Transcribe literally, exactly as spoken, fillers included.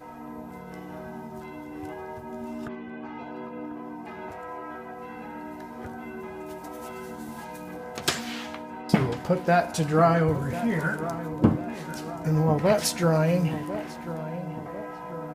So we'll put that to dry over here, and while that's drying,